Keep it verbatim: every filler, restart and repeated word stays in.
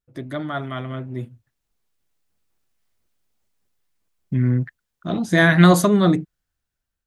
تتجمع المعلومات دي. مم. خلاص يعني احنا وصلنا